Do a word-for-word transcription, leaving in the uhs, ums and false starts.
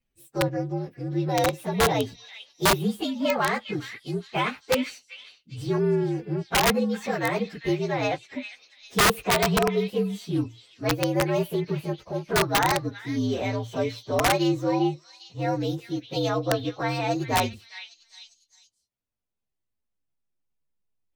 explorando um dos maiores samurais. Existem relatos em cartas de um, um padre missionário que teve na época que esse cara realmente existiu, mas ainda não é cem por cento comprovado que eram só histórias ou realmente tem algo a ver com a realidade.